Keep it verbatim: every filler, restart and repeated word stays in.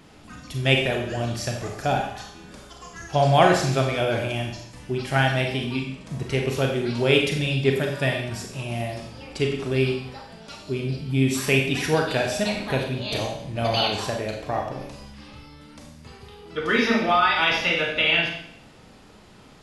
to make that one simple cut. Home artisans, on the other hand, we try and make it, you, the table saw do way too many different things, and typically we use safety shortcuts simply because we don't know how to set it up properly. The reason why I say the fans